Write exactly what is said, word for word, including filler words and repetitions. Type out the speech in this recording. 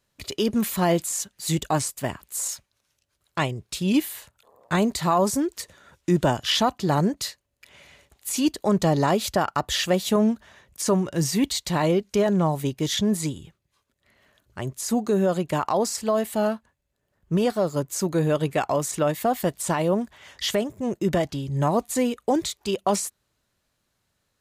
ebenfalls südostwärts. Ein Tief, eintausend, über Schottland, zieht unter leichter Abschwächung zum Südteil der Norwegischen See. Ein zugehöriger Ausläufer, mehrere zugehörige Ausläufer, Verzeihung, schwenken über die Nordsee und die Ost